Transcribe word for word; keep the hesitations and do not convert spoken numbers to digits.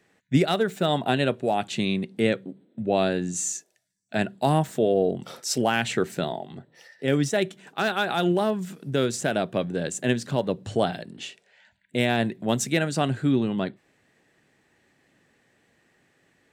The other film I ended up watching, it was an awful slasher film. It was like, I, I, I love the setup of this, and it was called The Pledge. And once again, it was on Hulu. I'm like,